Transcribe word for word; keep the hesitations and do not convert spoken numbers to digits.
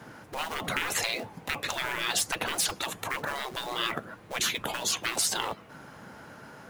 Waldo Dorothy popularized the concept of programmable matter, which he calls Wheelstone.